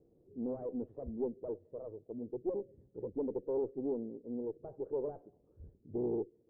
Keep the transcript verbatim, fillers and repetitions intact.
No, hay, no se sabe bien cuál es ese rasgo común que tiene, pero se entiende que todos los que viven en el espacio geográfico de